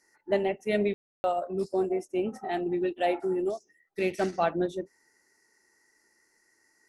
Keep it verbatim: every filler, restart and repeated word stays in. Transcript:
Then next year we will uh, look on these things and we will try to, you know, create some partnership